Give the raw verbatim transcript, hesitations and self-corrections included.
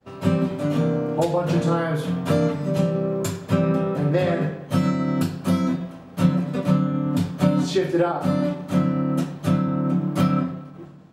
a whole bunch of times, and then shift it up.